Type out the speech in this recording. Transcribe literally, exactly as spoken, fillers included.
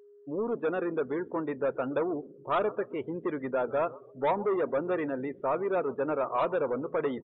ಮೂರು ಜನರಿಂದ ಬೀಳ್ಕೊಂಡಿದ್ದ ತಂಡವು ಭಾರತಕ್ಕೆ ಹಿಂತಿರುಗಿದಾಗ ಬಾಂಬೆಯ ಬಂದರಿನಲ್ಲಿ ಸಾವಿರಾರು ಜನರ ಆದರವನ್ನು ಪಡೆಯಿತು.